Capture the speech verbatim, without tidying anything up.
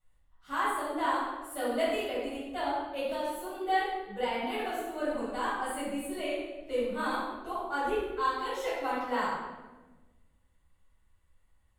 हा सौदा सवलतीव्यतिरिक्त एका सुंदर, ब्रँडेड वस्तूवर होता असे दिसले तेव्हा तो अधिक आकर्षक वाटला.